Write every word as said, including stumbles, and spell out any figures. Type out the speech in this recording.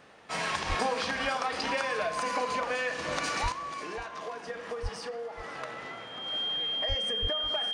Pour Julien Raquinel, c'est confirmé. La troisième position. Et c'est top passe.